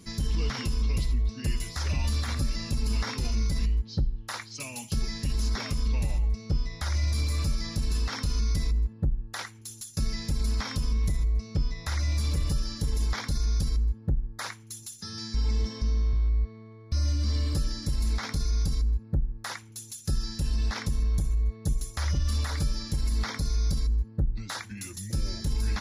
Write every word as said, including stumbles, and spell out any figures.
Plenty of custom created sounds bringing you my own beats. sounds for beats dot com.